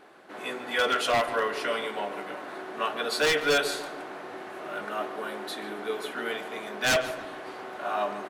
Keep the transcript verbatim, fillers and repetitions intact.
in the other software I was showing you a moment ago. I'm not going to save this. I'm not going to go through anything in depth. Um,